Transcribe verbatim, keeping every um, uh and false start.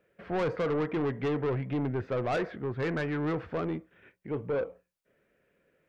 Before I started working with Gabriel, he gave me this advice. He goes, hey, man, you're real funny. He goes, but